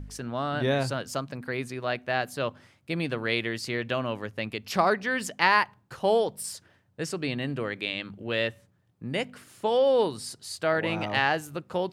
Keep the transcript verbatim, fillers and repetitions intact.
six and one, yeah. or something crazy like that. So give me the Raiders here. Don't overthink it. Chargers at Colts. This will be an indoor game with Nick Foles starting wow. as the Colts